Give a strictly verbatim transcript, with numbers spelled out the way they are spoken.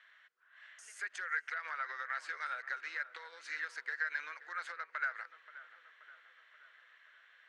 Se ha hecho el reclamo a la gobernación, a la alcaldía, a todos, y ellos se quejan en una sola palabra.